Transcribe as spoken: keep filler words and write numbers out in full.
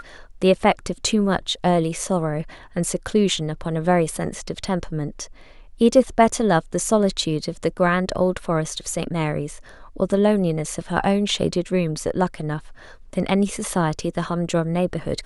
the effect of too much early sorrow and seclusion upon a very sensitive temperament. Edith better loved the solitude of the grand old forest of Saint Mary's, or the loneliness of her own shaded rooms at Luckenough, than any society the humdrum neighbourhood